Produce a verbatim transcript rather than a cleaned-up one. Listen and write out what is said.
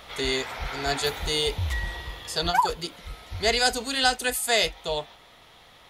Te, mannaggia te. Sono ancora di... Mi è arrivato pure l'altro effetto.